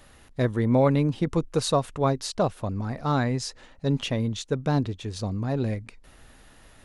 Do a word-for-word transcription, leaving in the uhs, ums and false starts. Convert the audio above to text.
Every morning he put the soft white stuff on my eyes and changed the bandages on my leg.